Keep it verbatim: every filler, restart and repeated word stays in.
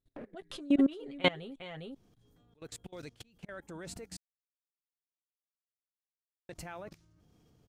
What can you mean, Annie? Annie? We'll explore the key characteristics. Metallic.